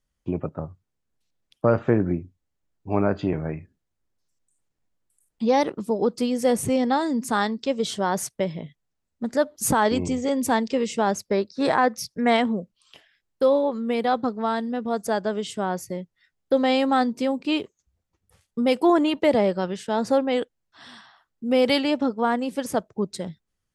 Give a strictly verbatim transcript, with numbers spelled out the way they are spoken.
नहीं पता, पर फिर भी होना चाहिए भाई। यार वो चीज ऐसी है ना, इंसान के विश्वास पे है। मतलब सारी हम्म। चीजें इंसान के विश्वास पे है कि आज मैं हूं तो मेरा भगवान में बहुत ज्यादा विश्वास है। तो मैं ये मानती हूँ कि मेरे को उन्हीं पे रहेगा विश्वास, और मेरे मेरे लिए भगवान ही फिर सब कुछ है।